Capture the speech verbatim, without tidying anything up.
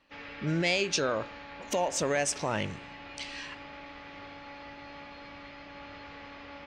major false arrest claim.